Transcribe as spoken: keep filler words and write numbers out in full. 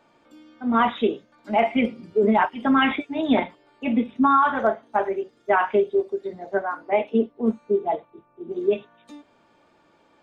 तमाशे, ऐसी दुनिया की तमाशे नहीं है, ये बिस्मार अवस्था जाके जो कुछ नजर आता है, उस की गल की गई है।